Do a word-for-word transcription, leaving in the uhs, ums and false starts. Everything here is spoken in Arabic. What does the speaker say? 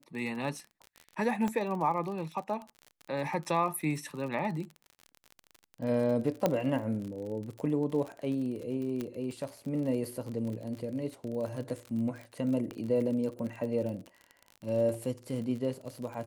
البيانات. هل نحن فعلا معرضون للخطر آه، حتى في استخدام العادي؟ آه، بالطبع نعم، وبكل وضوح أي أي أي شخص منا يستخدم الإنترنت هو هدف محتمل إذا لم يكن حذرا. آه، فالتهديدات أصبحت